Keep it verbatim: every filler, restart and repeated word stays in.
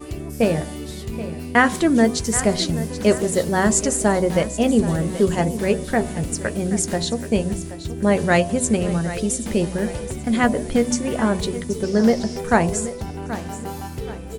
Fair. After much discussion, it was at last decided that anyone who had a great preference for any special thing might write his name on a piece of paper and have it pinned to the object with the limit of price.